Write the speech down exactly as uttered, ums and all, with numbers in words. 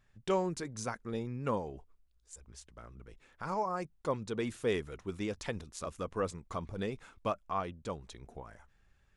"Don't exactly know," said Mister Bounderby, "how I come to be favoured with the attendance of the present company, but I don't inquire."